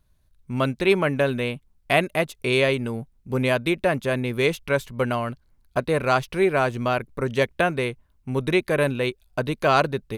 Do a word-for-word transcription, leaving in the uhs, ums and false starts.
ਮੰਤਰੀ ਮੰਡਲ ਨੇ N H A ਆਈ ਨੂੰ ਬੁਨਿਆਦੀ ਢਾਂਚਾ ਨਿਵੇਸ਼ ਟਰੱਸਟ ਬਣਾਉਣ ਅਤੇ ਰਾਸ਼ਟਰੀ ਰਾਜਮਾਰਗ ਪ੍ਰੋਜੈਕਟਾਂ ਦੇ ਮੁਦਰੀਕਰਨ ਲਈ ਅਧਿਕਾਰ ਦਿੱਤੇ